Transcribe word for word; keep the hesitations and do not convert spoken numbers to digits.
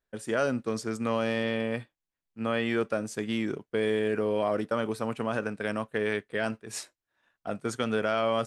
universidad, entonces no he, no he ido tan seguido, pero ahorita me gusta mucho más el entreno que, que antes. Antes cuando era más